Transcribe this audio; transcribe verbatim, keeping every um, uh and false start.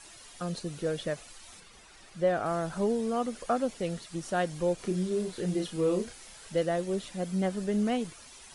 answered Joseph. "There are a whole lot of other things beside balking mules in this world that I wish had never been made."